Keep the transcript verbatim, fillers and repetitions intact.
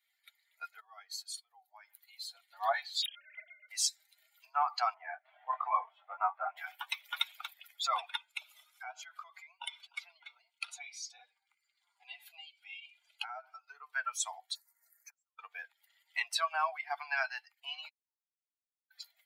that the rice, this little white piece of the rice, is not done yet. We're close, but not done yet. So, as you're cooking, continually taste it, and if need be, add a little bit of salt. Just a little bit. Until now, we haven't added any.